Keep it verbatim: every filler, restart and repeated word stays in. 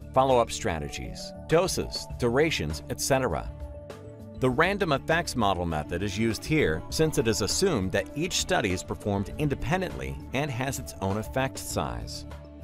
follow-up strategies, doses, durations, et cetera. The random effects model method is used here since it is assumed that each study is performed independently and has its own effect size.